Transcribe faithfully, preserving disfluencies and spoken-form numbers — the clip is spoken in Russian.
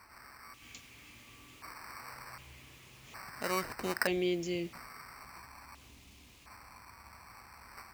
русские комедии